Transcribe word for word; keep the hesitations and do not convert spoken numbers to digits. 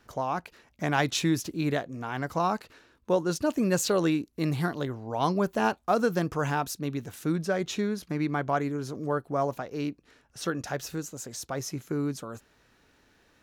o'clock and I choose to eat at nine o'clock, well, there's nothing necessarily inherently wrong with that other than perhaps maybe the foods I choose. Maybe my body doesn't work well if I ate certain types of foods, let's say spicy foods or